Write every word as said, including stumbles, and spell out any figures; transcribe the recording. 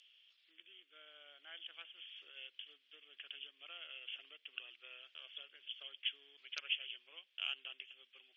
እንግዲህ በናይል ተፋሰስ ትብብር ከተጀመረ ሰንበት ብሏል። በአስራ ዘጠኝ ስልሳዎቹ መጨረሻ ጀምሮ አንዳንድ የትብብር